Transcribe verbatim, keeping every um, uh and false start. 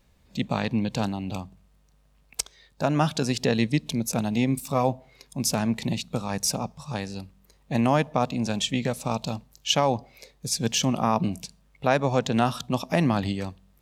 die beiden miteinander. Dann machte sich der Levit mit seiner Nebenfrau und seinem Knecht bereit zur Abreise. Erneut bat ihn sein Schwiegervater: »Schau, es wird schon Abend. Bleibe heute Nacht noch einmal hier.«